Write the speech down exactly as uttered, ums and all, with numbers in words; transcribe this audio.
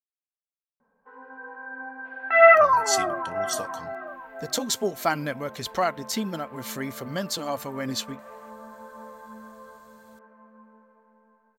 i c mcdonalds dot com. The TalkSport Fan Network is proudly teaming up with Free for Mental Health Awareness Week.